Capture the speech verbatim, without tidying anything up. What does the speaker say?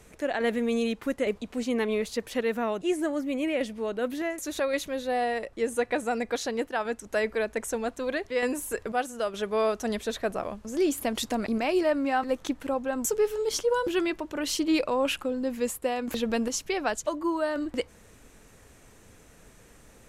ale wymienili płytę i później nam ją jeszcze przerywało. I znowu zmienili, aż było dobrze. Słyszałyśmy, że jest zakazane koszenie trawy tutaj, akurat jak są matury, więc bardzo dobrze, bo to nie przeszkadzało. Z listem czy tam e-mailem miałam lekki problem. Sobie wymyśliłam, że mnie poprosili o szkolny występ, że będę śpiewać. Ogółem